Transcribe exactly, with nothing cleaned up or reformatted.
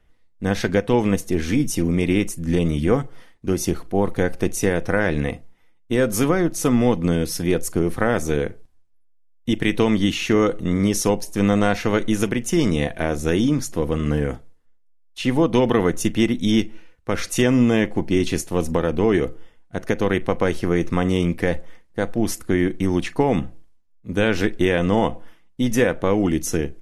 Наша готовность жить и умереть для нее до сих пор как-то театральны и отзываются модную светскую фразою, и притом еще не собственно нашего изобретения, а заимствованную. Чего доброго теперь и почтенное купечество с бородою, от которой попахивает маненько капусткою и лучком, даже и оно, идя по улице